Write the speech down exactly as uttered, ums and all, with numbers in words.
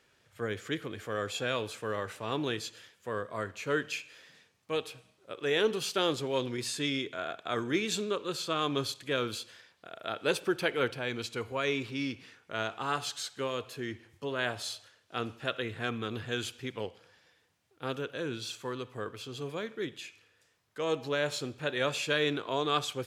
very frequently for ourselves, for our families, for our church. But at the end of stanza one, we see a, a reason that the psalmist gives at this particular time as to why he uh, asks God to bless and pity him and his people. And it is for the purposes of outreach. God bless and pity us, shine on us with